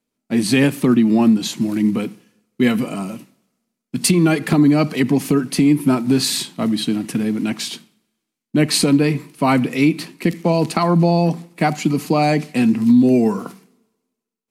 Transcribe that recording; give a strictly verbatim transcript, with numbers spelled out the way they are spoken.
Isaiah thirty-one this morning, but we have uh, the teen night coming up April thirteenth, not this, obviously not today, but next next Sunday, five to eight, kickball, tower ball, capture the flag, and more.